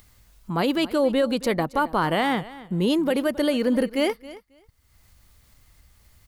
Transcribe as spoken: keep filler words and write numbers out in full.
My வைக்க உபயோகிச்ச டப்பா பாரேன், மீன் வடிவத்துல இருந்திருக்கு.